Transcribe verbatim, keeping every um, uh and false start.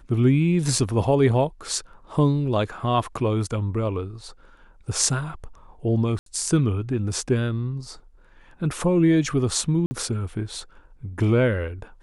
The leaves of the hollyhocks hung like half-closed umbrellas. The sap almost simmered in the stems, and foliage with a smooth surface glared